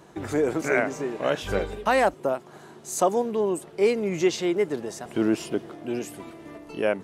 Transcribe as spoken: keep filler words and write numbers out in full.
Kılıyorum sevgili seyirciler. Baş ver. Hayatta savunduğunuz en yüce şey nedir desem? Dürüstlük. Dürüstlük. Yani